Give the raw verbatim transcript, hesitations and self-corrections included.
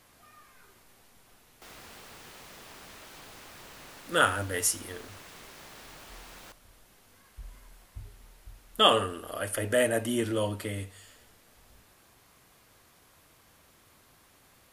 Ah, beh, sì. No, no, no, no, e fai bene a dirlo che